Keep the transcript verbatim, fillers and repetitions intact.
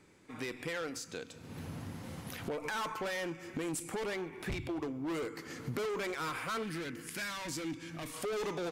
their parents did. Well, our plan means putting people to work, building a hundred thousand affordable